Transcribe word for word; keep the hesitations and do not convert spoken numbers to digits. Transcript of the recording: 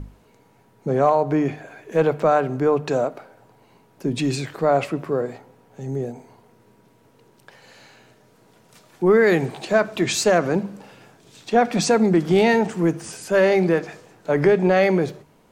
May all be edified and built up. Through Jesus Christ we pray. Amen. We're in chapter seven. Chapter seven begins with saying that a good name is